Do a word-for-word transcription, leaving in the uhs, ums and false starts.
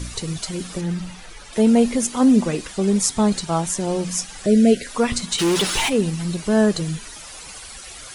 Imitate them. They make us ungrateful in spite of ourselves. They make gratitude a pain and a burden.